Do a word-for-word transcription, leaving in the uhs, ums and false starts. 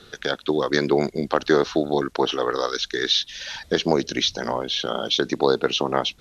que actúa viendo un, un partido de fútbol, pues la verdad es que es, es muy triste, ¿no? Es, ese tipo de personas